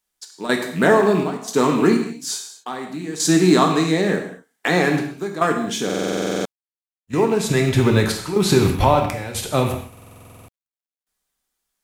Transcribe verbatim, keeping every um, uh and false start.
like Marilyn Lightstone Reads, Idea City on the Air, and The Garden Show. You're listening to an exclusive podcast of